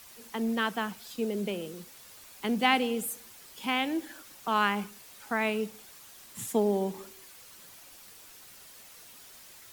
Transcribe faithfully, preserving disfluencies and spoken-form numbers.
another human being. And that is, can I pray for